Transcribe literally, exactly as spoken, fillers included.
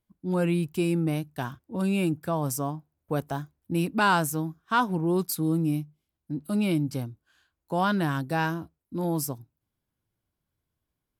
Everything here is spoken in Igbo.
nwere ike ime ka onye nke ọzọ kweta. N'ikpeazụ, ha hụrụ otu onye onye njem ka ọ na-aga n'ụzọ